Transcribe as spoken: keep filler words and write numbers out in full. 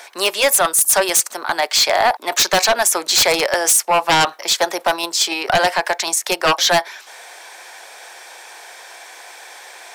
Nie wiedząc, co jest w tym aneksie, przytaczane są dzisiaj słowa świętej pamięci Lecha Kaczyńskiego, że